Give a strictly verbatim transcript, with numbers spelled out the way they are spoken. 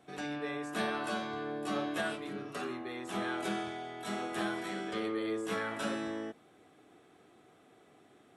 Louis bass down up, up down me with Louis bass down up, up down me with Louis bass down up.